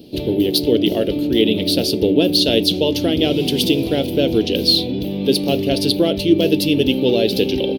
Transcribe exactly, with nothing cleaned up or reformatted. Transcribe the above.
where we explore the art of creating accessible websites while trying out interesting craft beverages. This podcast is brought to you by the team at Equalize Digital.